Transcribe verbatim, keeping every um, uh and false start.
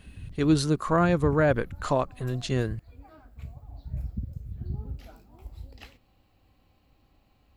It was the cry of a rabbit caught in a gin.